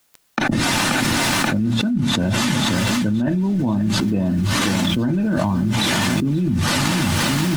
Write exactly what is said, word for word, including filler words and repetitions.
When the sun set, the men will once again surrender their arms to me.